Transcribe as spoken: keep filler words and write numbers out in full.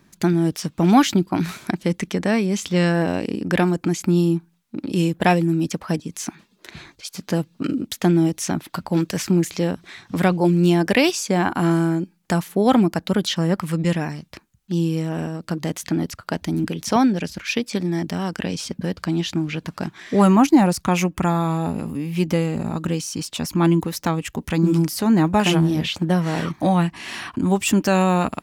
становится помощником, опять-таки, да, если грамотно с ней и правильно уметь обходиться. То есть это становится в каком-то смысле врагом не агрессия, а та форма, которую человек выбирает. И когда это становится какая-то аннигиляционная, разрушительная, да, агрессия, то это, конечно, уже такая... Ой, можно я расскажу про виды агрессии сейчас? Маленькую вставочку про аннигиляционные? Обожаю. Конечно, давай. Ой, в общем-то,